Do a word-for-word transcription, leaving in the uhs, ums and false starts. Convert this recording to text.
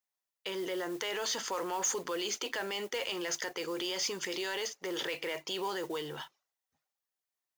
El delantero se formó futbolísticamente en las categorías inferiores del Recreativo de Huelva.